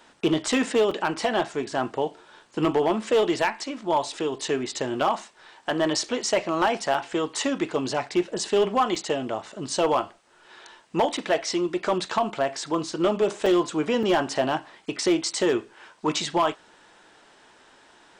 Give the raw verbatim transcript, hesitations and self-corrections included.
In a two-field antenna, for example, the number one field is active whilst field two is turned off, and then a split second later field two becomes active as field one is turned off, and so on. Multiplexing becomes complex once the number of fields within the antenna exceeds two, which is why